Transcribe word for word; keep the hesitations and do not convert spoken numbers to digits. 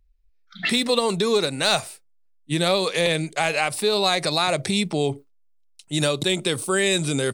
people don't do it enough, you know, and I, I feel like a lot of people, you know, think they're friends and they're